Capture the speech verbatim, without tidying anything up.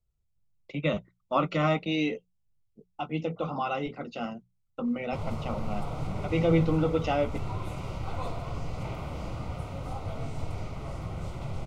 ठीक है। और क्या है कि अभी तक तो हमारा ही खर्चा है, तब मेरा खर्चा हो रहा है। कभी कभी तुम लोग को चाय